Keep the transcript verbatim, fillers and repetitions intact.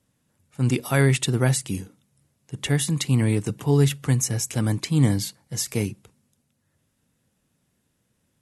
From the Irish to the rescue, the tercentenary of the Polish Princess Clementina's escape.